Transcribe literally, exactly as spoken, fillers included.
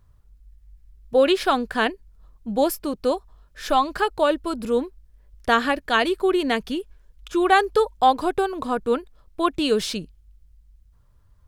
পরিসংখ্যান বস্তুত সংখ্যাকল্পদ্রুম, তাহার কারিকুরি নাকি চূড়ান্ত অঘটনঘটন পটীয়সী